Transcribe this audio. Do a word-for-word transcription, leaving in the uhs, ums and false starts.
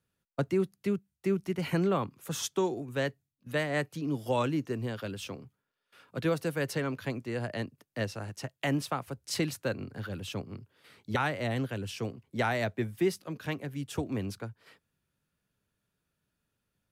Og det er jo det, er jo, det, er jo det, det handler om. Forstå, hvad, hvad er din rolle i den her relation. Og det er også derfor, jeg taler omkring det at have, altså, at tage ansvar for tilstanden af relationen. Jeg er en relation. Jeg er bevidst omkring, at vi er to mennesker.